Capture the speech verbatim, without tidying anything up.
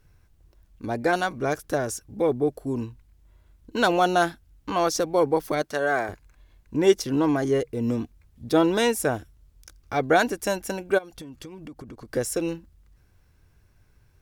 ma Ghana Black Stars ball bokun na mwana na ose ball bofo atara nature no maye enum John Mensah abrante tenten gram tuntum dukuduku kesen